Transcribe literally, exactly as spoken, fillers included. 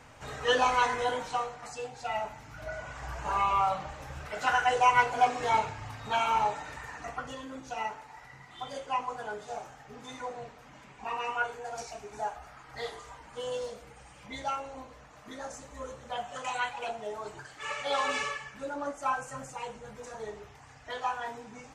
Kailangan meron siyang pasensya uh, at saka kailangan alam niya na kapag ginanon siya, mag-reklamo na lang siya. Hindi yung mamamarin na lang siya bigla. Eh, eh bilang, bilang security guard, kailangan alam niya yun. Ngayon, doon naman sa isang side na doon na rin, kailangan hindi